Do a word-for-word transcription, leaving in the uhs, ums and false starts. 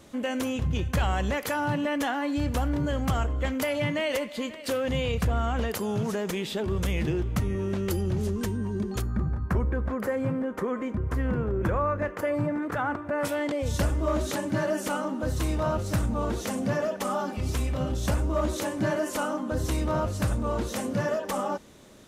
നീക്കി കാലകാലനായി വന്ന് മാർക്കണ്ഡേയനെ രക്ഷിച്ചോനെ കാളകൂടെ വിഷവുമെടുത്തു കുട്ടുകുടയങ്ങ് കുടിച്ചു ലോകത്തെയും കാത്തവനെ ശംഭോ ശങ്കര സാംബ ശിവ ശംഭോ ശങ്കര പാഹി ശിവ ശംഭോ ശങ്കര സാംബ ശിവ ശംഭോ ശങ്കര